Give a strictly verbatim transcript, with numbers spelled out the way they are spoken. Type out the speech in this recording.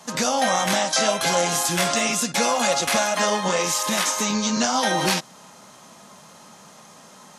Go, I'm at your place. Two days ago, had you by the waist. Next thing you know, we